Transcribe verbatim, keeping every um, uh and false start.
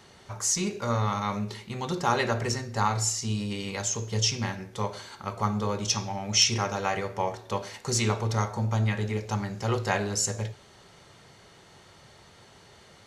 taxi, eh, in modo tale da presentarsi a suo piacimento eh, quando diciamo uscirà dall'aeroporto, così la potrà accompagnare direttamente all'hotel se per